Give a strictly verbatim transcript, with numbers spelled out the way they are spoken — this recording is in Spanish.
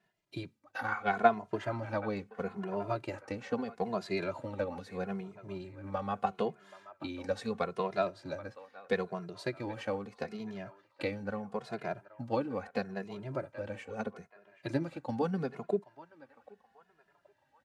y agarramos, pushamos la wave. Por ejemplo, vos vaqueaste, yo me pongo a seguir la jungla como si fuera mi, mi mamá pató y lo sigo para todos lados. La verdad. Pero cuando sé que vos ya volviste a línea, que hay un dragón por sacar, vuelvo a estar en la línea para poder ayudarte. El tema es que con vos no me preocupo.